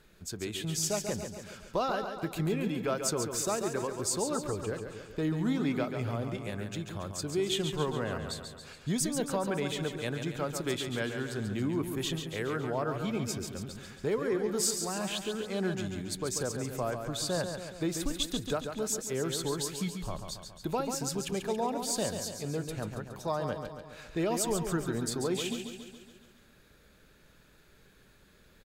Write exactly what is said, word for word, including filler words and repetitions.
Conservation second. But the community got so excited about the solar project, they really got behind the energy conservation programs. Using a combination of energy conservation measures and new efficient air and water heating systems, they were able to slash their energy use by seventy-five percent. They switched to ductless air source heat pumps, devices which make a lot of sense in their temperate climate. They also improved their insulation,